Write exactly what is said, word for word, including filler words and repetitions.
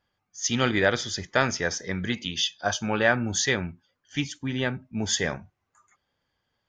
Sin olvidar sus estancias en British Ashmolean Museum, Fitzwilliam Museum.